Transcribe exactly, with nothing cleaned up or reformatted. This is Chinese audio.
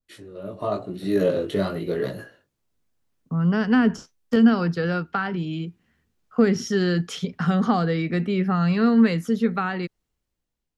是文化古迹的这样的一个人。哦，那那真的，我觉得巴黎会是挺很好的一个地方，因为我每次去巴黎。